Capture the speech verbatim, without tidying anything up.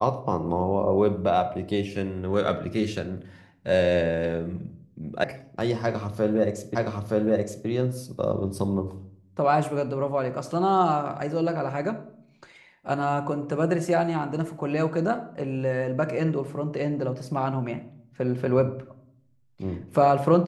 اه طبعا، ما هو ويب ابلكيشن، ويب ابلكيشن، اي حاجه حرفيا ليها اكسبيرينس، حاجه حرفيا ليها اكسبيرينس بنصممها. طب عايش بجد، برافو عليك. اصل انا عايز اقول لك على حاجه. انا كنت بدرس يعني عندنا في الكليه وكده ال- الباك اند والفرونت اند، لو تسمع عنهم يعني في ال في الويب. مم. فالفرونت